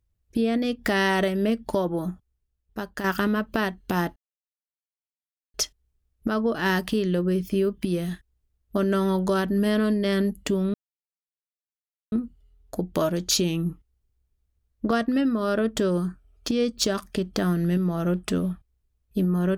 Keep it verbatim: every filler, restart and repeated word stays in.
pien i kare me kobo pa kaka mapatpat ma gua ki i lobo Ethiopia onongo got meno nen tung kupoto ceng. Got me Moroto tye cok ki taun me Moroto i Moroto.